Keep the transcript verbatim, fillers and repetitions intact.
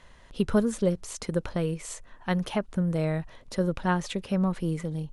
He put his lips to the place and kept them there till the plaster came off easily.